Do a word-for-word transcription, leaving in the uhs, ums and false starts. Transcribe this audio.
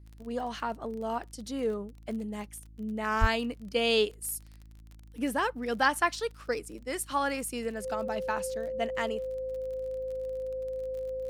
we all have a lot to do in the next nine days. Like, is that real? That's actually crazy. This holiday season has gone by faster than anything.